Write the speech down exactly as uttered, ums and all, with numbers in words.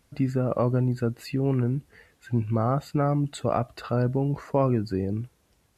dieser Organisationen sind Maßnahmen zur Abtreibung vorgesehen.